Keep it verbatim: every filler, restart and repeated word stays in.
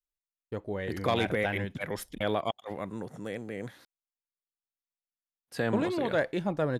joku ei ymmärtänyt perusteella arvannut, niin, niin. Oli muuten ihan tämmöinen